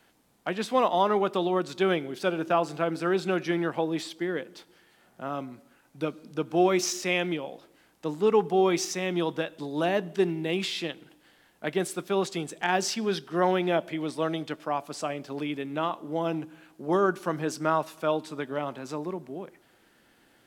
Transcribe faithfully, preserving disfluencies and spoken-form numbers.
I just want to honor what the Lord's doing. We've said it a thousand times. There is no junior Holy Spirit. Um, the, the boy Samuel, the little boy Samuel that led the nation against the Philistines, as he was growing up, he was learning to prophesy and to lead, and not one word from his mouth fell to the ground as a little boy.